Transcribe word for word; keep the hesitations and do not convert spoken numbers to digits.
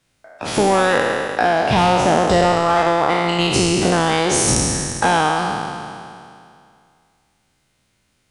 for uh, Calico dead on arrival, and we need to euthanize uh,